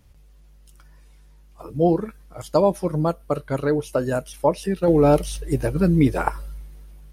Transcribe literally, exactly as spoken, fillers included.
El mur estava format per carreus tallats força irregulars i de gran mida.